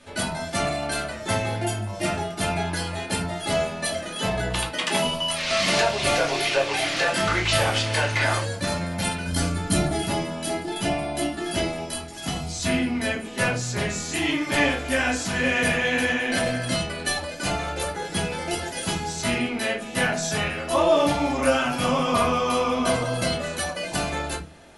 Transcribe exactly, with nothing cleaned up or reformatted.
dot greek shops dot com. Εσύ με πιάσε, εσύ με πιάσε, εσύ με πιάσε ο ουρανός.